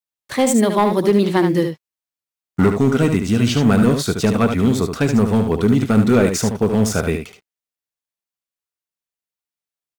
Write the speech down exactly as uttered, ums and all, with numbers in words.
treize novembre deux mille vingt-deux. Le congrès des dirigeants Manor se tiendra du onze au treize novembre deux mille vingt-deux à Aix-en-Provence avec